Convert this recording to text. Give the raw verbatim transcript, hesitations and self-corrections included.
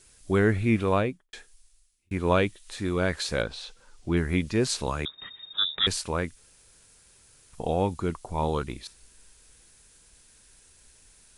Where he liked, he liked to access. Where he disliked, disliked. All good qualities.